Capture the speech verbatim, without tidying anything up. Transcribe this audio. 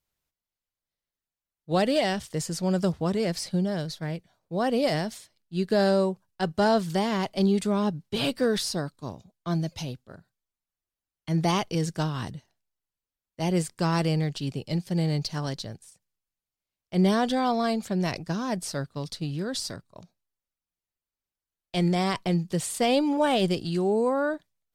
What if, this is one of the what ifs, who knows, right? What if you go above that and you draw a bigger circle on the paper? And that is God. That is God energy, the infinite intelligence. And now draw a line from that God circle to your circle. And that, and the same way that your